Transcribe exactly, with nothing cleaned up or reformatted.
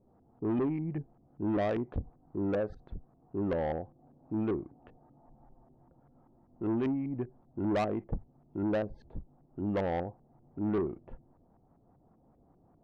lead, light, lest, law, loot. Lead, light, lest, law, loot.